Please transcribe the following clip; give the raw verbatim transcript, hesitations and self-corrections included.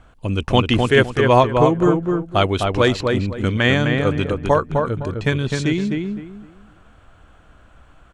On the twenty-fifth of October, I was placed in command of the Department of the Tennessee